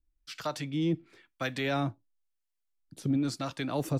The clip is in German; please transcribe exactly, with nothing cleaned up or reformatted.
Strategie, bei der zumindest nach den Auffassungen